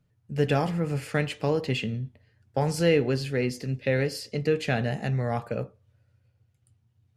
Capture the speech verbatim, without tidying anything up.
The daughter of a French politician, Bonzai was raised in Paris, Indochina and Morocco.